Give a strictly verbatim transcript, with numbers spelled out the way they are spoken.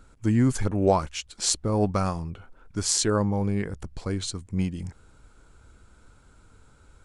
The youth had watched, spellbound, this ceremony at the place of meeting.